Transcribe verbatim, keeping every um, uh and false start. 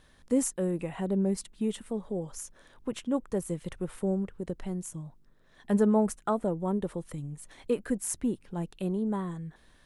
This ogre had a most beautiful horse, which looked as if it were formed with a pencil, and amongst other wonderful things, it could speak like any man.